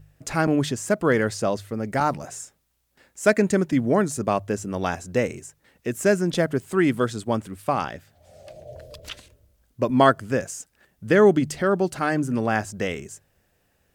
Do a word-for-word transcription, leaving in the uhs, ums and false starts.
a time when we should separate ourselves from the godless. Second Timothy warns us about this in the last days. It says in chapter three, verses one through five, "But mark this, there will be terrible times in the last days.